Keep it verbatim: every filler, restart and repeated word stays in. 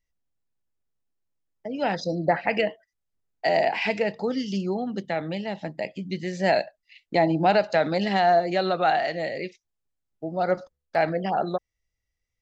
أيوه، عشان ده حاجة آآ حاجة كل يوم بتعملها، فأنت أكيد بتزهق. يعني مرّة بتعملها يالّا بقى أنا قرفت، ومرّة بتعملها الله.